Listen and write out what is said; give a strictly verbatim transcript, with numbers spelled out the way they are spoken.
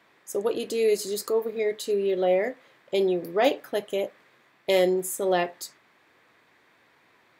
So what you do is you just go over here to your layer and you right click it and select